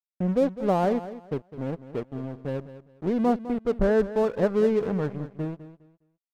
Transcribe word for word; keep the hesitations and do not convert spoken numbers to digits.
In this life, said Smith, shaking his head, we must be prepared for every emergency.